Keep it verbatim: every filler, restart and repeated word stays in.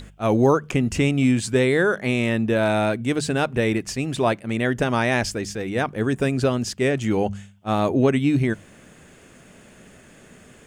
Uh, work continues there, and uh, give us an update. It seems like, I mean, every time I ask, they say, yep, everything's on schedule. Uh, what are you hearing?